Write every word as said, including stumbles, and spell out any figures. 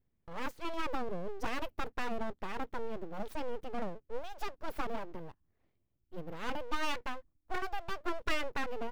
ಆಸ್ಟ್ರೇಲಿಯಾದವರು ಜಾರಿಗೆ ತರ್ತಾ ಇರೋ ತಾರತಮ್ಯದ ವಲಸೆ ನೀತಿಗಳು ನಿಜಕ್ಕೂ ಸರಿಯಾದ್ದಲ್ಲ. ಇವ್ರಾಡಿದ್ದ ಆಟ ಕುಣಿದಿದ್ದ ಕುಂಟ ಅಂತಾಗಿದೆ.